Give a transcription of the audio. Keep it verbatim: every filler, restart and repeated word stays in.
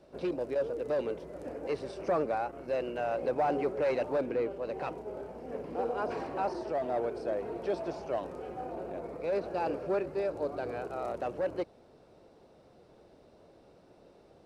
team of yours at the moment is stronger than uh, the one you played at Wembley for the Cup. Uh, as, as strong, I would say, just as strong. Yeah. ¿Es tan fuerte o tan, uh, tan fuerte?